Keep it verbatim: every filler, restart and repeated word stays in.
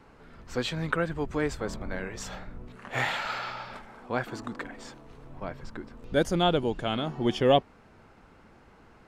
Such an incredible place, West Monares. Life is good, guys. Life is good. That's another volcano, which erupted